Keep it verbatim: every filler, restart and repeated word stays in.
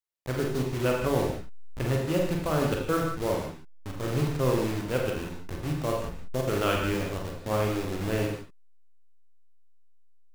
ever since he left home, and had yet to find the first one, and from his tone it was evident that he thought the southern idea of applying was immense.